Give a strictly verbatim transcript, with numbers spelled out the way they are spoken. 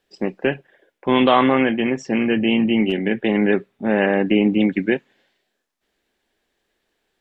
Kesinlikle. Bunun da ana nedeni senin de değindiğin gibi, benim de e, değindiğim gibi